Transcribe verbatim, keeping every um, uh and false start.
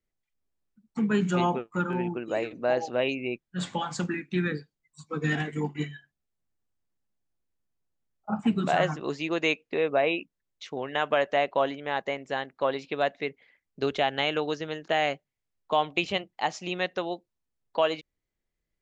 तो भाई जॉब करो, बिल्कुल भाई, बस भाई रिस्पॉन्सिबिलिटी वगैरह जो भी है, काफी कुछ है। बस उसी को देखते हुए भाई छोड़ना पड़ता है। कॉलेज में आता है इंसान, कॉलेज के बाद फिर दो चार नए लोगों से मिलता है। कंपटीशन असली में तो वो कॉलेज